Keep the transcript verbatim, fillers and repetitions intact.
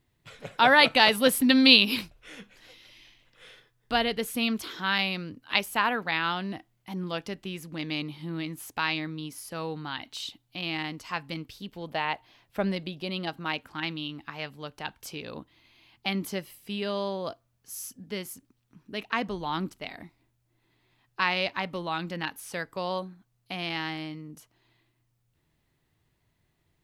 All right, guys, listen to me. But at the same time, I sat around and looked at these women who inspire me so much and have been people that from the beginning of my climbing, I have looked up to. And to feel this, like I belonged there. I I belonged in that circle, and